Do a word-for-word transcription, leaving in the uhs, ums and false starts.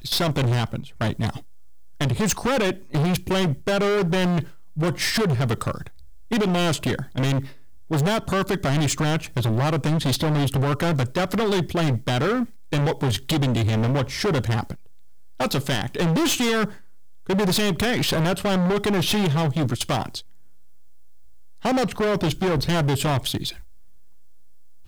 something happens right now. And to his credit, he's played better than what should have occurred. Even last year. I mean, was not perfect by any stretch. Has a lot of things he still needs to work on, but definitely played better than what was given to him and what should have happened. That's a fact. And this year could be the same case, and that's why I'm looking to see how he responds. How much growth has Fields had this offseason?